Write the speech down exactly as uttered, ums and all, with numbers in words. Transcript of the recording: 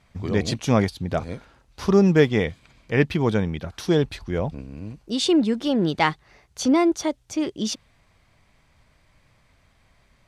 네, 집중하겠습니다. 네. 푸른 베개 엘피 버전입니다. 투 엘피고요. 음. 이십육 위입니다. 지난 차트 이십